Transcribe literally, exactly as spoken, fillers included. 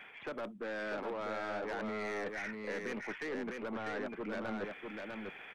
سبب هو يعني يعني بين قوسين مثل ما يقول الإعلام